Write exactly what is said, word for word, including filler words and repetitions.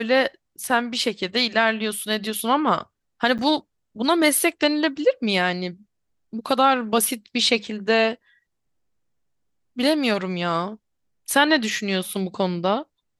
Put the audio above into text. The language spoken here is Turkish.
böyle sen bir şekilde ilerliyorsun ediyorsun ama hani bu buna meslek denilebilir mi yani? Bu kadar basit bir şekilde bilemiyorum ya. Sen ne düşünüyorsun bu konuda?